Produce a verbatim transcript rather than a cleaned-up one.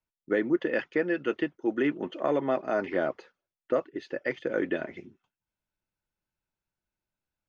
Wij moeten erkennen dat dit probleem ons allemaal aangaat. Dat is de echte uitdaging.